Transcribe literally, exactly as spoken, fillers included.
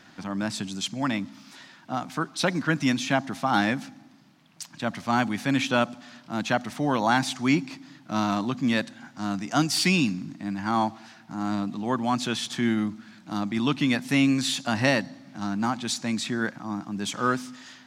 with our message this morning. Uh, for Second Corinthians chapter five, chapter five, we finished up uh, chapter four last week, uh, looking at uh, the unseen and how uh, the Lord wants us to uh, be looking at things ahead, uh, not just things here on, on this earth.